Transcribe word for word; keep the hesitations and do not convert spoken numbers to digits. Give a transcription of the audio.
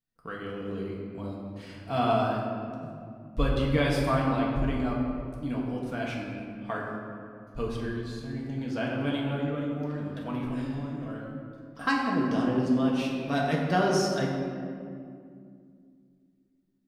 Regularly, well, uh, but do you guys find, like, putting up, you know, old-fashioned heart posters or anything, is that of any value anymore in twenty twenty-one, or I haven't done it as much, but it does I